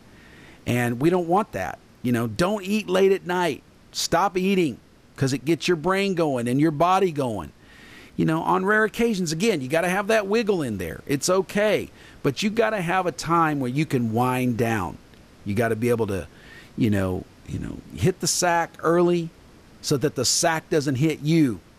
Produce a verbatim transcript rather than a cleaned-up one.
And we don't want that. You know, don't eat late at night. Stop eating, because it gets your brain going and your body going. You know, on rare occasions, again, you got to have that wiggle in there. It's okay. But you got to have a time where you can wind down. You got to be able to, you know, you know, hit the sack early so that the sack doesn't hit you.